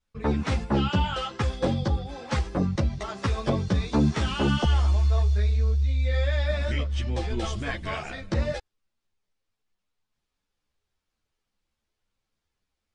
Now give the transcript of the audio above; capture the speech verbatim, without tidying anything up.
Ritmo dos Mega.